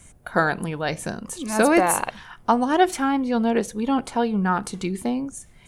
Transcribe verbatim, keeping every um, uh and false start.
currently licensed. That's so it's bad. A lot of times you'll notice we don't tell you not to do things.